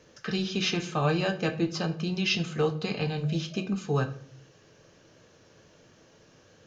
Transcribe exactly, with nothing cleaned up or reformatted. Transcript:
das griechische Feuer der byzantinischen Flotte einen wichtigen Vorteil.